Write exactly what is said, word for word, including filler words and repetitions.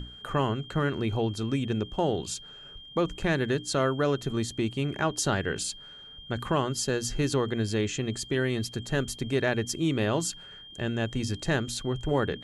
Macron currently holds a lead in the polls. Both candidates are, relatively speaking, outsiders. Macron says his organization experienced attempts to get at its emails and that these attempts were thwarted.